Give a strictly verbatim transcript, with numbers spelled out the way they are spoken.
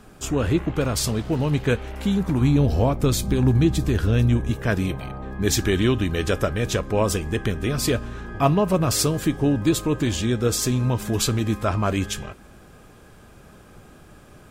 sua recuperação econômica, que incluíam rotas pelo Mediterrâneo e Caribe. Nesse período, imediatamente após a independência, a nova nação ficou desprotegida sem uma força militar marítima.